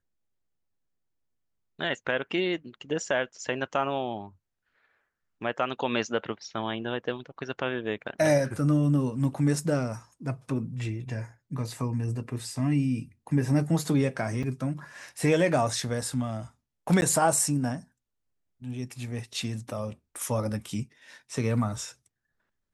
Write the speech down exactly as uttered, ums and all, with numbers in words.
É, espero que, que dê certo. Você ainda tá no. Vai estar no começo da profissão ainda, vai ter muita coisa pra viver, cara. É, tô no, no, no começo da, da, pro- de, da, igual você falou mesmo, da profissão e começando a construir a carreira, então seria legal se tivesse uma. Começar assim, né? De um jeito divertido e tal, fora daqui. Seria massa.